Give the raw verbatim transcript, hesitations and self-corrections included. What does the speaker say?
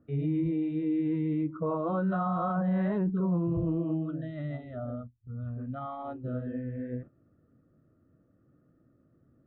खोला है तूने अपना दर।